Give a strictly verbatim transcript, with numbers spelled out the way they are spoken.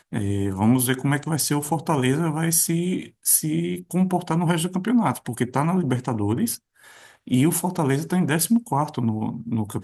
É, vamos ver como é que vai ser o Fortaleza, vai se, se comportar no resto do campeonato, porque está na Libertadores e o Fortaleza está em décimo quarto no, no